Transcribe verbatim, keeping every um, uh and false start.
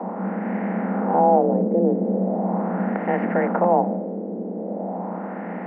Oh my goodness. That's pretty cool.